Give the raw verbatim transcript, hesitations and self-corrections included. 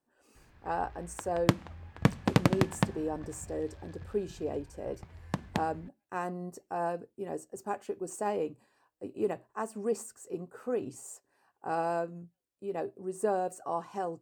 Uh, and so it needs to be understood and appreciated. Um, and, uh, you know, as, as Patrick was saying, you know, as risks increase, um, you know, reserves are held